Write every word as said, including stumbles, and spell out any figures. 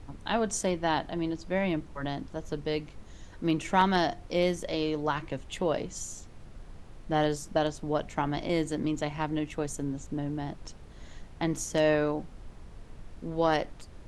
I would say that, I mean, it's very important. That's a big, I mean, trauma is a lack of choice. That is, that is what trauma is. It means I have no choice in this moment. And so what